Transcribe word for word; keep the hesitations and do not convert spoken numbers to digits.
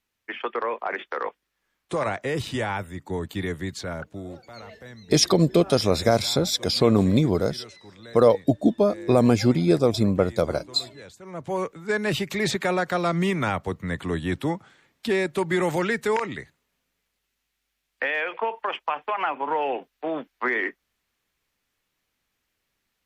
περισσότερο αριστερό. Τώρα, έχει άδικο, κύριε Βίτσα, που παραπέμπει... És com totes les garses, que són omnívores, però ocupa la majoria dels invertebrats. Θέλω να πω, δεν έχει κλείσει καλά-καλά μήνα από την εκλογή του και τον πυροβολείτε όλοι. Εγώ προσπαθώ να βρω που